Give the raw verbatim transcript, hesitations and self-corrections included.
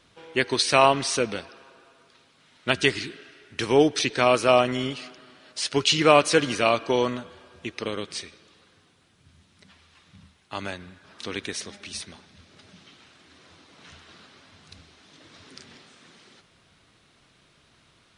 jako sám sebe. Na těch dvou přikázáních spočívá celý zákon i proroci. Amen. Tolik je slov písma.